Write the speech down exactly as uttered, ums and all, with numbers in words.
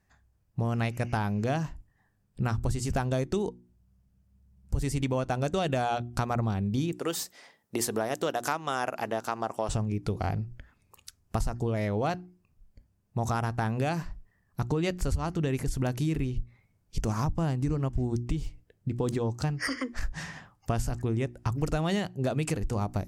mau naik ke tangga. Nah posisi tangga itu, posisi di bawah tangga tuh ada kamar mandi, terus di sebelahnya tuh ada kamar, ada kamar kosong gitu kan. Pas aku lewat mau ke arah tangga, aku lihat sesuatu dari ke sebelah kiri. Itu apa anjir, warna putih di pojokan. Pas aku lihat, aku pertamanya nggak mikir itu apa.